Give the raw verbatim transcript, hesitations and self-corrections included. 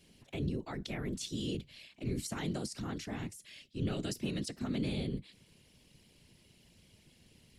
and you are guaranteed and you've signed those contracts, you know those payments are coming in.